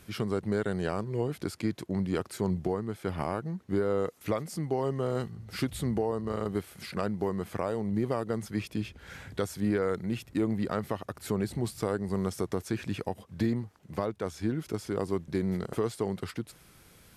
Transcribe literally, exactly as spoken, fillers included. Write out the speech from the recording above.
die schon seit mehreren Jahren läuft. Es geht um die Aktion Bäume für Hagen. Wir pflanzen Bäume, schützen Bäume, wir schneiden Bäume frei. Und mir war ganz wichtig, dass wir nicht irgendwie einfach Aktionismus zeigen, sondern dass da tatsächlich auch dem Wald das hilft, dass wir also den Förster unterstützen.